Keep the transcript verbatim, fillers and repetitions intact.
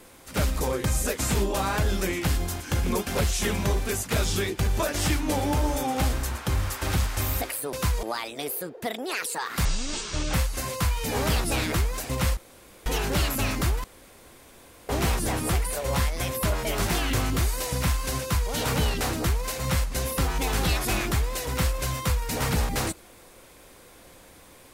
Такой сексуальный, ну почему, ты скажи, почему? Сексуальный суперняша. Няша. Няша. Няша, сексуальный суперняша.